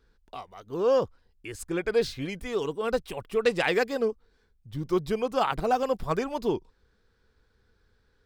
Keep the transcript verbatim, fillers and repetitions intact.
বাবা গো, এসকেলেটরের সিঁড়িতে ওরকম একটা চটচটে জায়গা কেন? জুতোর জন্য তো আঠা লাগানো ফাঁদের মতো!